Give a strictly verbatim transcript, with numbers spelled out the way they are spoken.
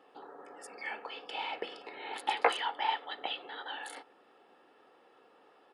It's your girl Queen Gabby, and we are back with another